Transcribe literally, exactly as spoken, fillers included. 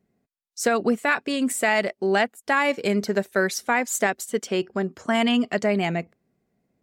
So with that being said, let's dive into the first five steps to take when planning a dynamic.